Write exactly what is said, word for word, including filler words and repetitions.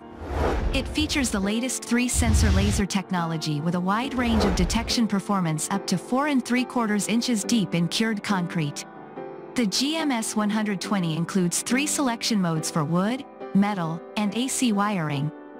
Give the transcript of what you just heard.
It features the latest three-sensor laser technology with a wide range of detection performance up to four and three quarters inches deep in cured concrete. The G M S one twenty includes three selection modes for wood, metal, and A C wiring,